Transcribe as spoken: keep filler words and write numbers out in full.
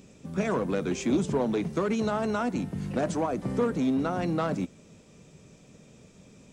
Pair of leather shoes for only thirty-nine ninety. That's right, thirty-nine ninety.